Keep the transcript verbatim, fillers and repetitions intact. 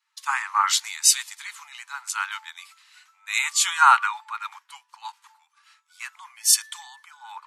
Šta je važnije, Sveti Trifun ili Dan zaljubljenih? Neću ja da upadam u tu klopku. Jednom mi se to obilo